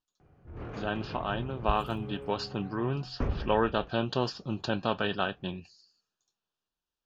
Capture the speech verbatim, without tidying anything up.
Seine Vereine waren die Boston Bruins, Florida Panthers und Tampa Bay Lightning.